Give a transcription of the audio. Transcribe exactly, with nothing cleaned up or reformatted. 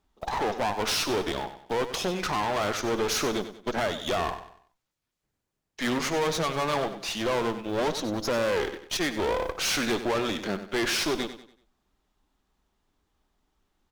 刻画和设定和通常来说的设定不太一样。比如说像刚才我们提到的魔族在这个世界观里边被设定